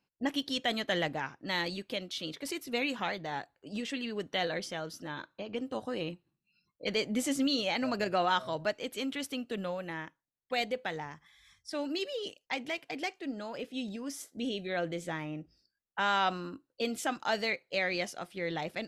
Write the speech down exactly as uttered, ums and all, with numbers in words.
nakikita nyo talaga na you can change. Kasi it's very hard. Ah. Usually we would tell ourselves na, eh, ganito ko eh. This is me. Ano magagawa ko? But it's interesting to know na pwede pala. So maybe I'd like I'd like to know if you use behavioral design um, in some other areas of your life and